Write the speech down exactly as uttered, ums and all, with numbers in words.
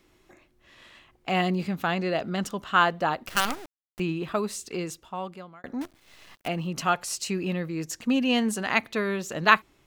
And you can find it at mental pod dot com. The host is Paul Gilmartin, and he talks to interviews comedians and actors and actors